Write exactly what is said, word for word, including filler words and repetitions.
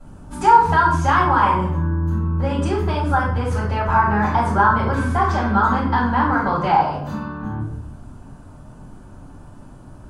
Still felt shy-like. They do things like this with their partner as well. It was such a moment, a memorable day.